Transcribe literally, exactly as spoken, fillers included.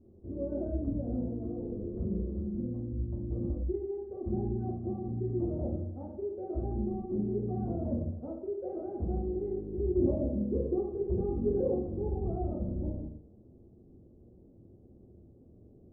quinientos años contigo, a ti te rezo mi padre, a ti te rezan mis hijos, y yo te quiero